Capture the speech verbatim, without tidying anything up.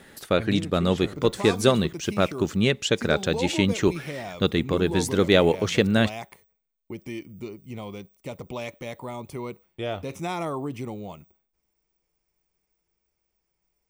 Liczba nowych potwierdzonych przypadków nie przekracza dziesięciu. Do tej pory wyzdrowiało osiemnaście.